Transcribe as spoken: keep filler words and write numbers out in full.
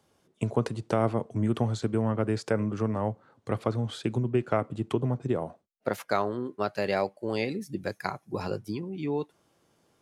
Enquanto editava, o Milton recebeu um H D externo do jornal para fazer um segundo backup de todo o material. Para ficar um material com eles, de backup guardadinho, e o outro